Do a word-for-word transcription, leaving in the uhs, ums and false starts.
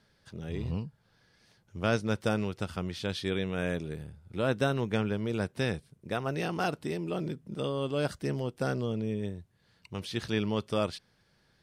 טכנאי, mm-hmm. ואז נתנו את החמישה שירים האלה. לא ידענו גם למי לתת. גם אני אמרתי, אם לא, לא, לא יחתימו אותנו, אני ממשיך ללמוד תואר.